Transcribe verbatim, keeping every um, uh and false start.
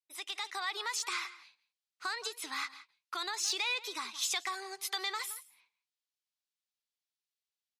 日付が変わりました。本日はこの白雪が秘書官を務めます。